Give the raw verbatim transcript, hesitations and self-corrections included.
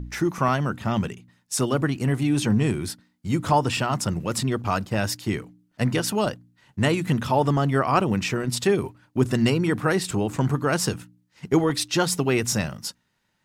True crime or comedy, celebrity interviews or news, you call the shots on what's in your podcast queue. And guess what? Now you can call them on your auto insurance too with the Name Your Price tool from Progressive. It works just the way it sounds.